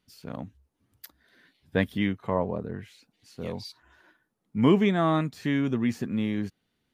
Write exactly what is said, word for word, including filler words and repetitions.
So thank you, Carl Weathers. So yes. Moving on to the recent news.